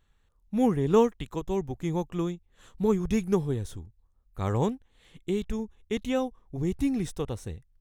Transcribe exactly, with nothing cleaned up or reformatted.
মোৰ ৰে'লৰ টিকটৰ বুকিঙক লৈ মই উদ্বিগ্ন হৈ আছোঁ কাৰণ এইটো এতিয়াও ৱেইটিং লিষ্টত আছে।